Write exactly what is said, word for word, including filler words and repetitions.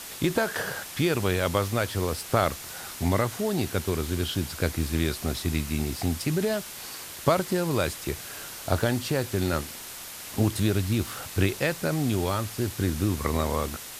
Итак, первая обозначила старт в марафоне, который завершится, как известно, в середине сентября, партия власти, окончательно утвердив при этом нюансы предвыборного